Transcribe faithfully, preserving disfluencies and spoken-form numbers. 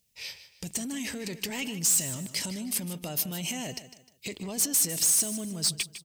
But then I heard a dragging sound coming from above my head. It was as if someone was